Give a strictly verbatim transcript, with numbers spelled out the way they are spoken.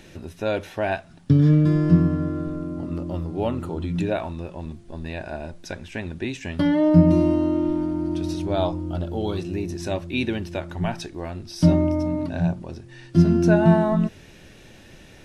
the third fret on the on the one chord. You can do that on the on the on the uh, second string, the B string, just as well, and it always leads itself either into that chromatic run. Some, some uh, what is it? Sometimes.